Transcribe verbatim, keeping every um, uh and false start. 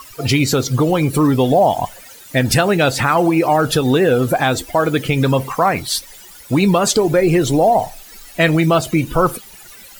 Jesus going through the law and telling us how we are to live as part of the kingdom of Christ. We must obey his law, and we must be perfect.